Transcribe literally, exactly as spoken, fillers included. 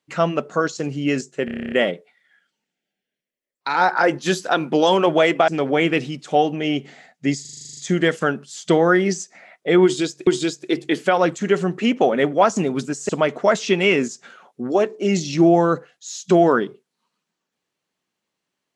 become the person he is today. I, I just, I'm blown away by the way that he told me these two different stories. It was just, it was just, it, it felt like two different people, and it wasn't, it was the same. So my question is, what is your story?